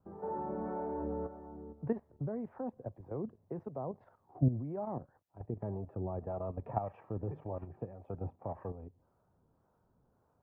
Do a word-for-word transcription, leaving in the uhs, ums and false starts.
This very first episode is about who we are. I think I need to lie down on the couch for this one to answer this properly.